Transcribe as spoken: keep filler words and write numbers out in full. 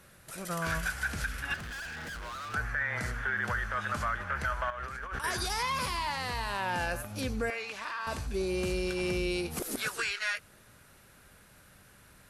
Hold on. What are you talking about? You talking about Lulu? Ah, yes! I'm very happy. You win it.